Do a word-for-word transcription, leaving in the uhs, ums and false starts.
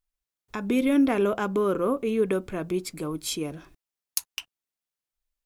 Abiriyo ndalo aboro iyudo prabich gi auchiel.